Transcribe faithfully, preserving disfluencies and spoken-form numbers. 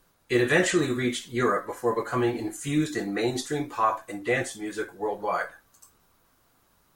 It eventually reached Europe before becoming infused in mainstream pop and dance music worldwide.